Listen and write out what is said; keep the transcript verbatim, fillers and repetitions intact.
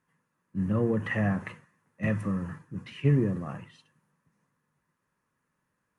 No attack ever materialized.